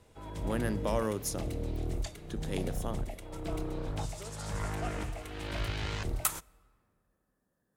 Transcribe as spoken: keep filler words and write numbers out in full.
Went and borrowed some to pay the fine.